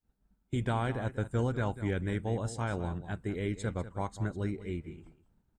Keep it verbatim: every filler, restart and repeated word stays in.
He died at the Philadelphia Naval Asylum at the age of approximately eighty.